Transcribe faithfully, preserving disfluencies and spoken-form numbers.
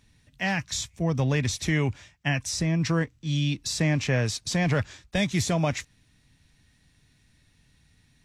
X for the latest two at Sandra E. Sanchez. Sandra, thank you so much.